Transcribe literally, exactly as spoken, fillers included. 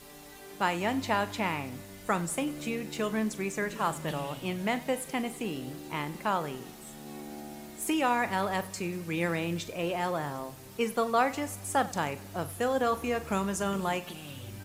by Yun-Chao Chang from Saint Jude Children's Research Hospital in Memphis, Tennessee, and colleagues. C R L F two rearranged A L L is the largest subtype of Philadelphia chromosome-like